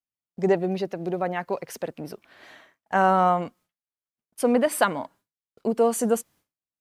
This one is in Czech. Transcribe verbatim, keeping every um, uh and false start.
kde vy můžete budovat nějakou expertízu. Um, co mi jde samo, u toho si dost